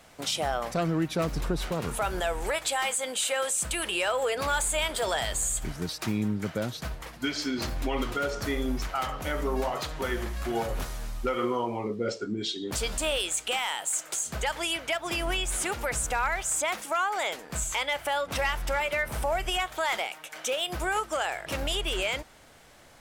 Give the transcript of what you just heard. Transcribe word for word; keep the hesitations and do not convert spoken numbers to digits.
Show. Time to reach out to Chris Weber. From the Rich Eisen Show studio in Los Angeles. Is this team the best? This is one of the best teams I've ever watched play before, let alone one of the best in Michigan. Today's guests, W W E superstar Seth Rollins, N F L draft writer for The Athletic, Dane Brugler, comedian